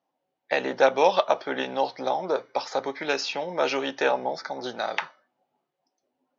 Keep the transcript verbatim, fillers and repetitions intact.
Elle est d'abord appelée Nordland par sa population majoritairement scandinave.